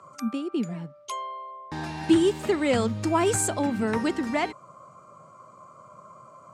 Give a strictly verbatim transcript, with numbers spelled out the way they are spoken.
Baby rub. Be thrilled twice over with Red